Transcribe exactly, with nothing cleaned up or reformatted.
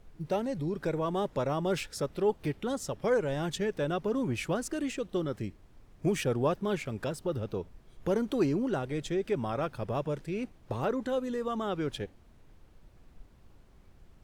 ચિંતાને દૂર કરવામાં પરામર્શ સત્રો કેટલા સફળ રહ્યા છે તેના પર હું વિશ્વાસ કરી શકતો નથી. હું શરૂઆતમાં શંકાસ્પદ હતો, પરંતુ એવું લાગે છે કે મારા ખભા પરથી ભાર ઉઠાવી લેવામાં આવ્યો છે.